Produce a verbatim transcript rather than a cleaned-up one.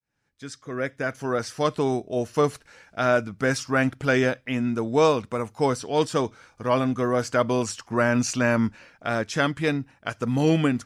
Just correct that for us, fourth or, or fifth, uh, the best ranked player in the world. But of course, also Roland Garros doubles Grand Slam uh, champion at the moment,